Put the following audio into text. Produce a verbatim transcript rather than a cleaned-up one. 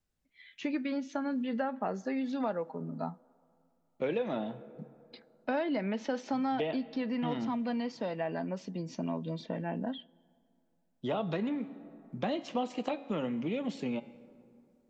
Çünkü bir insanın birden fazla yüzü var o konuda. Öyle mi? Öyle. Mesela sana ilk Ben girdiğin hmm. ortamda ne söylerler? Nasıl bir insan olduğunu söylerler? Ya benim ben hiç maske takmıyorum biliyor musun ya?